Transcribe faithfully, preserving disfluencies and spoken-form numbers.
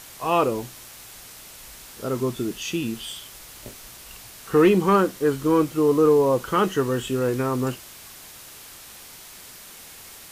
auto. That'll go to the Chiefs. Kareem Hunt is going through a little uh, controversy right now. I'm not